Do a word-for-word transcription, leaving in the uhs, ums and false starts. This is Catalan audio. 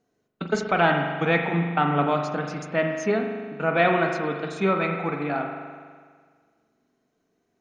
Tot esperant poder comptar amb la vostra assistència, rebeu una salutació ben cordial.